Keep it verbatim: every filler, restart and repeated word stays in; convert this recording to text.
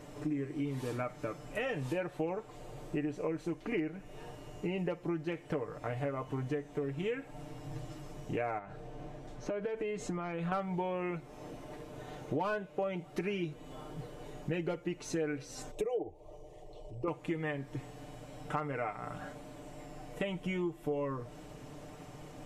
clear in the laptop, and therefore it is also clear in the projector. I have a projector here. Yeah, so that is my humble one point three megapixels true document camera. Thank you for